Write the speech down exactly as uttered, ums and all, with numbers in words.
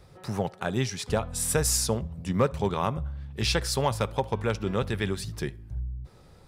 pouvant aller jusqu'à seize sons du mode programme, et chaque son a sa propre plage de notes et vélocité.